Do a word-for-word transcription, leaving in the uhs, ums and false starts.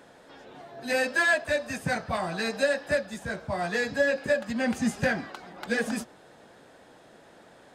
Les deux têtes du serpent, les deux têtes du serpent, les deux têtes du même système. Les systèmes